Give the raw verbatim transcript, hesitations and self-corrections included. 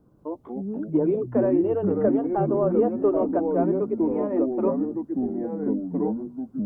Y había un carabinero en el camión, estaba todo abierto, no alcanzaba a ver lo que tenía dentro.